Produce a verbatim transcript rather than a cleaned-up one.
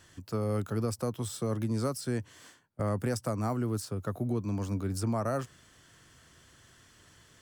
Это когда статус организации приостанавливается, как угодно можно говорить, замораживается.